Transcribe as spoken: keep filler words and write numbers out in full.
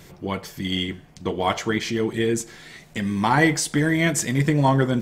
what the the watch ratio is. In my experience, anything longer than